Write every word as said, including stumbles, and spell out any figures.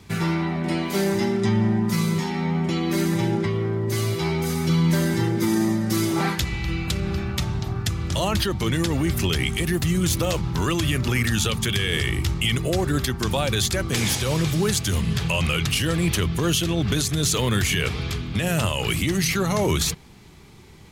Entrepreneur Weekly interviews the brilliant leaders of today in order to provide a stepping stone of wisdom on the journey to personal business ownership. Now, here's your host.